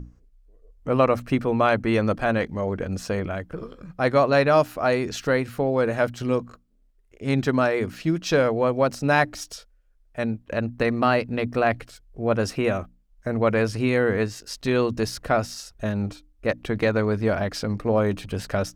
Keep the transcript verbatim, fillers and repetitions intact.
a lot of people might be in the panic mode and say like, I got laid off, I straightforward have to look into my future, what, what's next? And and they might neglect what is here. And what is here is still discuss and get together with your ex-employee to discuss